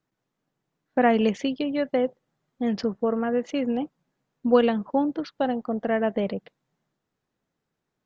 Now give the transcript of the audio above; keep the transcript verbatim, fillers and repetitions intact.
Frailecillo y Odette, en su forma de cisne, vuelan juntos para encontrar a Derek.